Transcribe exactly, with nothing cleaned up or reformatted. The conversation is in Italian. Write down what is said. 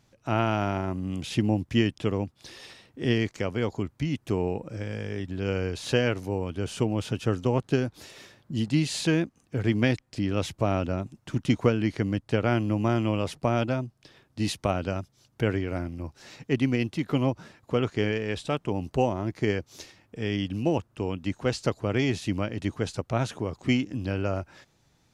a Simon Pietro, e che aveva colpito eh, il servo del sommo sacerdote, gli disse: rimetti la spada, tutti quelli che metteranno mano alla spada di spada periranno. E dimenticano quello che è stato un po' anche eh, il motto di questa Quaresima e di questa Pasqua qui nella